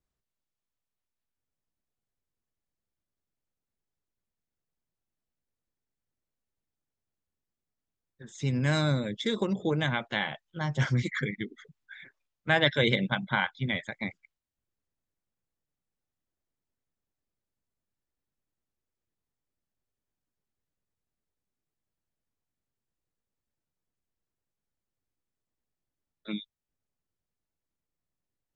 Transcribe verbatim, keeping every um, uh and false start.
ซินเนอร์ชื่อคุ้นๆนะครับแต่น่าจะไม่เคยดูน่าจะเคยเห็นผ่านๆที่ไหนสักแห่งอืม